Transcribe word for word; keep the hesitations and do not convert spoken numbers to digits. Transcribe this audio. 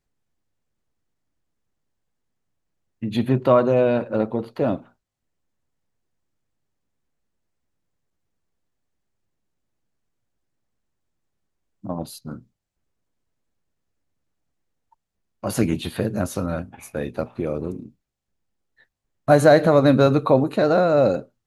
E de Vitória era quanto tempo? Nossa. Nossa, que diferença, né? Isso aí tá pior. Mas aí tava lembrando como que era.